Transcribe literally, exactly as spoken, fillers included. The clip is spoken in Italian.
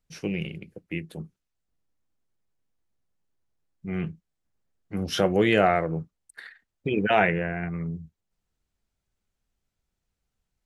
Solini, capito? Mm, un savoiardo. Sì, dai, ehm,